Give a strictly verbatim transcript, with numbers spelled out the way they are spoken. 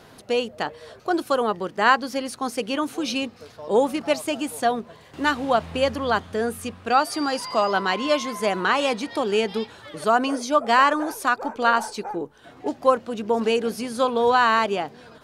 suspeita. Quando foram abordados, eles conseguiram fugir. Houve perseguição. Na rua Pedro Latance, próximo à escola Maria José Maia de Toledo, os homens jogaram o saco plástico. O corpo de bombeiros isolou a área.